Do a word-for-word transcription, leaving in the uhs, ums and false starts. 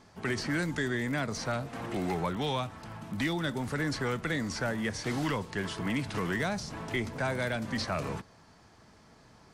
El presidente de ENARSA, Hugo Balboa, dio una conferencia de prensa y aseguró que el suministro de gas está garantizado.